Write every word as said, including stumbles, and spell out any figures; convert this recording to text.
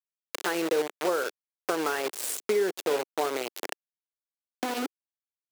kind of work for my spiritual formation.